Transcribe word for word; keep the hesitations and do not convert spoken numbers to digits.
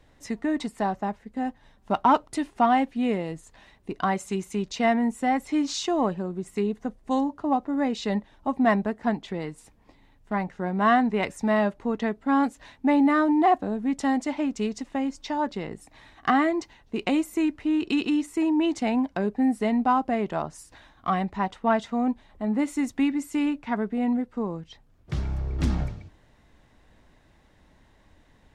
to go to South Africa for up to five years. The I C C chairman says he's sure he'll receive the full cooperation of member countries. Frank Romain, the ex-mayor of Port-au-Prince, may now never return to Haiti to face charges. And the A C P E E C meeting opens in Barbados. I'm Pat Whitehorn, and this is B B C Caribbean Report.